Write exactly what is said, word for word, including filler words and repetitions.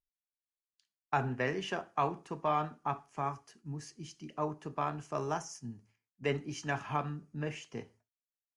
An welcher Autobahnabfahrt muss ich die Autobahn verlassen, wenn ich nach Hamm möchte?